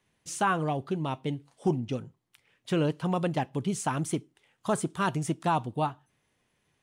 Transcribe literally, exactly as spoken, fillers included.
สร้างเราขึ้นมาเป็นหุ่นยนต์เฉลยธรรมบัญญัติบทที่สามสิบข้อสิบห้าถึงสิบเก้าบอกว่า